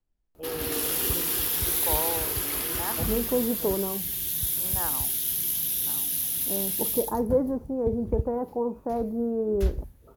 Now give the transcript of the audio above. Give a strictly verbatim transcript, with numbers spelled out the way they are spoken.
é, glicose, né? Nem cogitou, não? Não, não. É, porque às vezes assim, a gente até consegue